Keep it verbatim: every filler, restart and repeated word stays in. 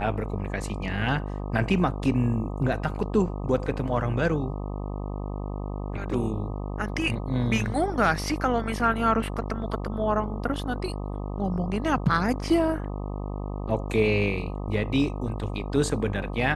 berkomunikasinya, nanti makin nggak takut tuh buat ketemu orang baru. Gitu. Nanti mm-hmm. bingung nggak sih kalau misalnya harus ketemu-ketemu orang terus, nanti ngomonginnya apa aja? Oke, jadi untuk itu sebenarnya